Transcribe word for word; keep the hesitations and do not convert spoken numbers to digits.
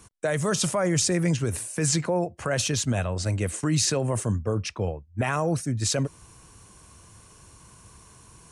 Diversify your savings with physical precious metals and get free silver from Birch Gold now through December.